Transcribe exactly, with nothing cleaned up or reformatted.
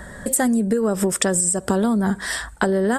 Świeca nie była wówczas zapalona, ale